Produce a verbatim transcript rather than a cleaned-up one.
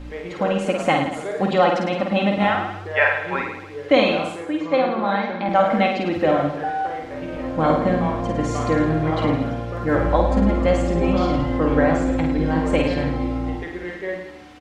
twenty-six cents. Would you like to make a payment now? Yes, please. Thanks. Please stay on the line and I'll connect you with billing. Welcome to the Sterling Retreat, your ultimate destination for rest and relaxation.